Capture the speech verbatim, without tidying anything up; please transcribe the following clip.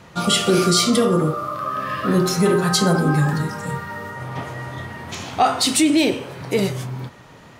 하고 싶은 그 심정으로 근데 두 개를 같이 놔둔 경우도 있어요. 아 집주인님, 예.